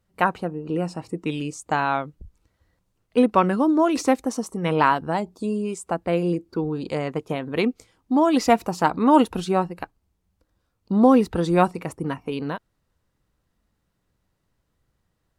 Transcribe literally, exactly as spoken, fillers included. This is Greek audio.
κάποια βιβλία σε αυτή τη λίστα. Λοιπόν, εγώ μόλις έφτασα στην Ελλάδα, εκεί στα τέλη του ε, Δεκέμβρη, μόλις έφτασα, μόλις προσγειώθηκα, μόλις προσγειώθηκα στην Αθήνα,